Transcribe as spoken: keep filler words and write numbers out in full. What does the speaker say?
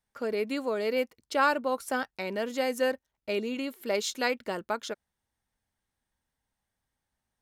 खरेदी वळेरेंत चार बॉक्सां एनर्जायझर एलईडी फ्लॅशलायट घालपाक शकता?